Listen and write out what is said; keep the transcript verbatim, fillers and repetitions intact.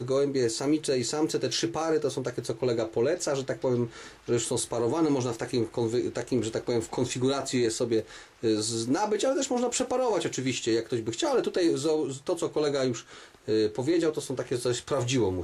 gołębie samicze i samce, te trzy pary to są takie, co kolega poleca, że tak powiem, że już są sparowane, można w takim, takim że tak powiem, w konfiguracji je sobie nabyć, ale też można przeparować oczywiście, jak ktoś by chciał, ale tutaj to, co kolega już powiedział, to są takie, coś sprawdziło mu